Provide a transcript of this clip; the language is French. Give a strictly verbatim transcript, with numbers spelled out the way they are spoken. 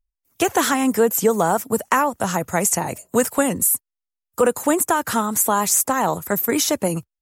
Get the high-end goods you'll love without the high price tag with Quince. Go to quince.com slash style for free shipping